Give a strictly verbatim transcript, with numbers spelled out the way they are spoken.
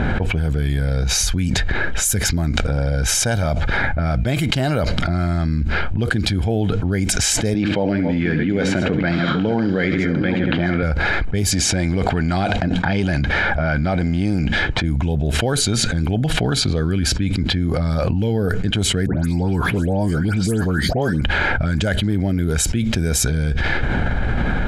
hopefully have a uh, sweet six-month uh, setup. Uh, Bank of Canada um, looking to hold rates steady following the uh, U S Central Bank lowering rate here. Bank of Canada basically saying, look, we're not an island, uh, not immune to global forces, and global forces are really speaking to uh, lower interest rate and lower for longer. This is very, very important. Uh, Jack, you may want to uh, speak to this. Uh,